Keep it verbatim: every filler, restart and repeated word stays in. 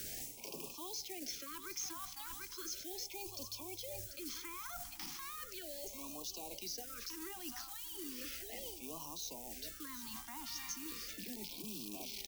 Full-strength fabric softener plus full-strength detergent in Fab? Fabulous! No more staticky socks. And really clean. And feel how soft. Lemony fresh, too. You gotta clean that